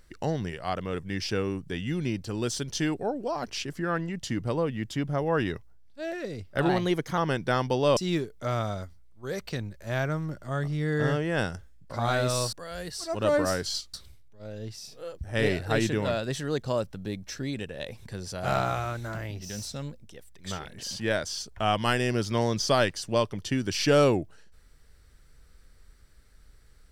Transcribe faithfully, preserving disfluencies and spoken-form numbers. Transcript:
the only automotive news show that you need to listen to or watch if you're on YouTube. Hello, YouTube. How are you? Hey. Everyone Hi. Leave a comment down below. See, uh, Rick and Adam are here. Oh, yeah. Bryce. Bryce. What up, what up Bryce? Bryce. Bryce. Hey, yeah, how you should, doing? Uh, they should really call it the Big Tree today because uh, oh, nice. You're doing some gift exchange. Nice, yes. Uh, my name is Nolan Sykes. Welcome to the show.